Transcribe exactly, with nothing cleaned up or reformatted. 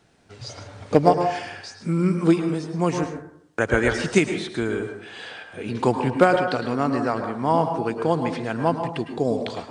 Comment? Oui, mais moi je... La perversité, puisque il ne conclut pas tout en donnant des arguments pour et contre, mais finalement plutôt contre.